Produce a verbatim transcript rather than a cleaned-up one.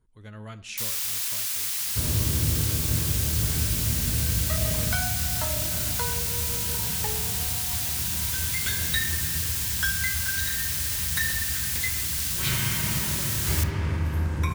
We're going to run short, most likely.